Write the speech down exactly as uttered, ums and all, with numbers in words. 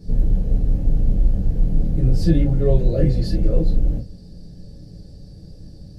In the city, we got all the lazy seagulls.